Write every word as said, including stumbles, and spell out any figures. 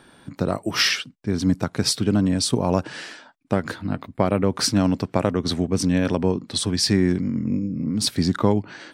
teda už tie zimy také studené nie sú, ale tak paradoxne, ono to paradox vôbec nie je, lebo to súvisí s fyzikou,